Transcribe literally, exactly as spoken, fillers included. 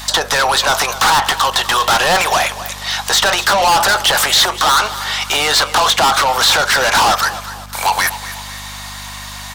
there was nothing practical to do about it anyway. The study co-author, Jeffrey Supran, is a postdoctoral researcher at Harvard. What we've